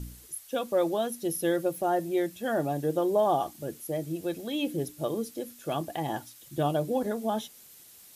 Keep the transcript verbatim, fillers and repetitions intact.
Chopra was to serve a five-year term under the law, but said he would leave his post if Trump asked. Donna Horder, Washington.